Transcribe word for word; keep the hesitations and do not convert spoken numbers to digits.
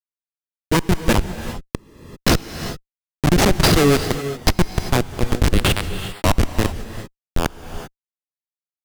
This episode